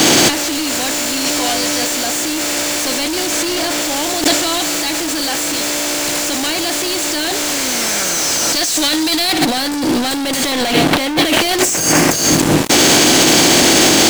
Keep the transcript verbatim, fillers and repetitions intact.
actually what we call it as lassi. So when you see a foam on the top, that is a lassi. So my lassi is done. Just one minute, one one minute and like ten seconds.